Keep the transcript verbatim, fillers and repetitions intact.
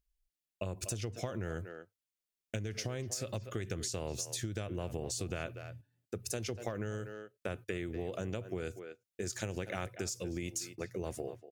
a potential partner, and they're trying to upgrade themselves to that level so that the potential partner that they will end up with is kind of like at this elite like level.